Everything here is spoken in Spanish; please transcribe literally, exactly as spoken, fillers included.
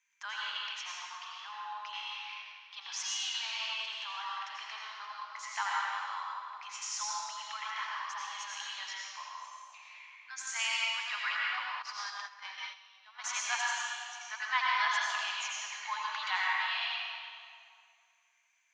que sea como que no, que, que no sirve, que todo el mundo que todo el mundo como que se está volviendo como que ese zombie por estas cosas y eso, y yo así tipo, no sé, tipo, yo por ejemplo uso, ¿entendés? No me siento así, siento que me ayuda a seguir, siento que puedo inspirarme